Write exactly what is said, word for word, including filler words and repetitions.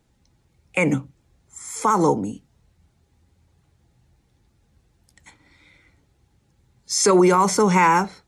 and follow me. So we also have